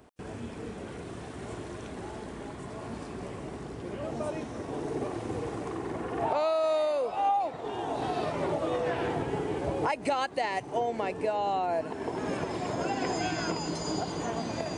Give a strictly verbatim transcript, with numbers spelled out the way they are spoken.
Oh! I got that. Oh my god.